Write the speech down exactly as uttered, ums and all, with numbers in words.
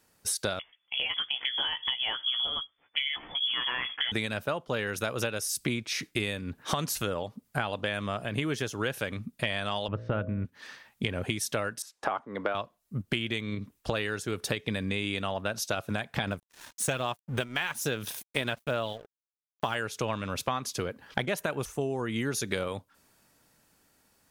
stuff. The N F L players, that was at a speech in Huntsville, Alabama, and he was just riffing, and all of a sudden, you know, he starts talking about beating players who have taken a knee and all of that stuff, and that kind of set off the massive N F L firestorm in response to it. I guess that was four years ago.